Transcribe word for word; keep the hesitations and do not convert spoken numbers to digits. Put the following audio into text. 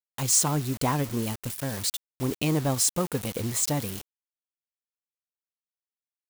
I saw you doubted me at the first, when Annabelle spoke of it in the study.